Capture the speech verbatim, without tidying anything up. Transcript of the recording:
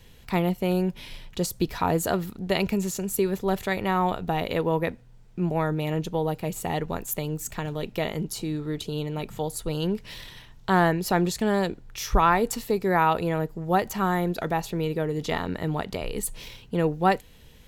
kind of thing, just because of the inconsistency with Lyft right now, but it will get more manageable, like I said, once things kind of like get into routine and like full swing. Um, so I'm just going to try to figure out, you know, like what times are best for me to go to the gym and what days, you know, what